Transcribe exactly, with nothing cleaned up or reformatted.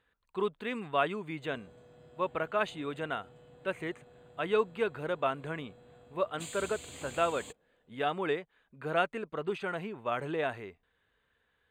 कृत्रिम वायुवीजन व प्रकाश योजना तसेच अयोग्य घर बांधणी व अंतर्गत सजावट यामुळे घरातील प्रदूषणही वाढले आहे.